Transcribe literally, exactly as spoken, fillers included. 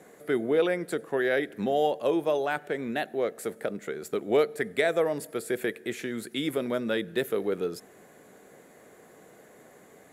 Be willing to create more overlapping networks of countries that work together on specific issues even when they differ with us.